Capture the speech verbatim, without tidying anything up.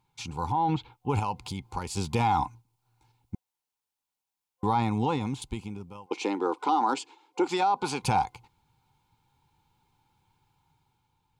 for homes would help keep prices down. Ryan Williams, speaking to the Belleville Chamber of Commerce, took the opposite tack.